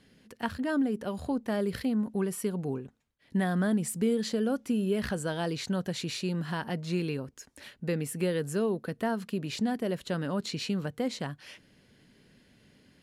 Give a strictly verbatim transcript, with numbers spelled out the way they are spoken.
אך גם להתארכות תהליכים ולסרבול. נעמן הסביר שלא תהיה חזרה לשנות ה-שישים האג'יליות. במסגרת זו הוא כתב כי בשנת אלף תשע מאות שישים ותשע